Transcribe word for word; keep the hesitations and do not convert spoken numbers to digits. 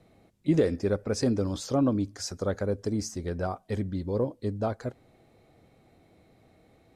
I denti rappresentano uno strano mix tra caratteristiche da erbivoro e da carnivoro.